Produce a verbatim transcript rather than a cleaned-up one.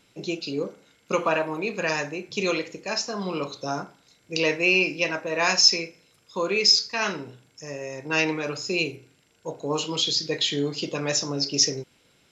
εγκύκλιο, προπαραμονή βράδυ, κυριολεκτικά στα μουλοχτά, δηλαδή για να περάσει χωρίς καν ε, να ενημερωθεί ο κόσμος, οι συνταξιούχοι, τα μέσα μαζικής ενημέρωσης.